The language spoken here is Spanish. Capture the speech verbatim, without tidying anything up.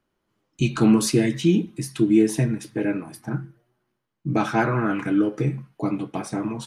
y como si allí estuviese en espera nuestra, bajaron al galope cuando pasamos